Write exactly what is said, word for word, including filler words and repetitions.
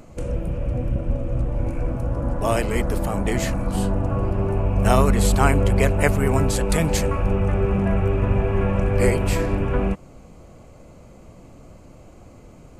I laid the foundations. Now it is time to get everyone's attention. Paige.